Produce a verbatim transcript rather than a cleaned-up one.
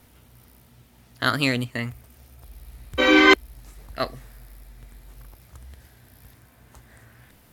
I don't hear anything. Oh.